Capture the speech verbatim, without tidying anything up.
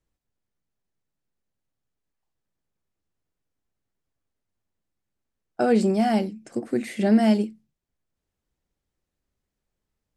Oh, génial, trop cool, je suis jamais allée.